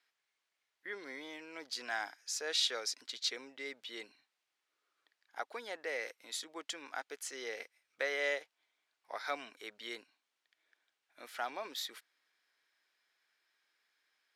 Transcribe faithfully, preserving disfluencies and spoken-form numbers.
Wimu no gyina Celsius nkyekyɛmu du ebien. Akonya dɛ nsu botum apete yɛ bɛyɛ ɔha mu ebien. Mframa mu su